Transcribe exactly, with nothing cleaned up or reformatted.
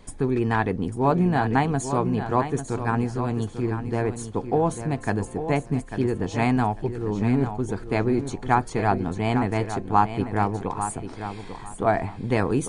nastavili narednih godina, a najmasovniji protest organizovan je hiljadu devetsto osme. kada se petnaest hiljada žena okupilo u Njujorku zahtevajući kraće radno vreme, veće plate i pravo glasa. To je deo istorije